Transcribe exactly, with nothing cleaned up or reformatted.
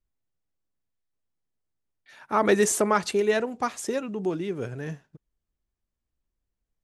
Ah, mas esse São Martin, ele era um parceiro do Bolívar, né?